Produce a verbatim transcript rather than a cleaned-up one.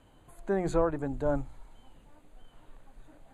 Thinning's already been done.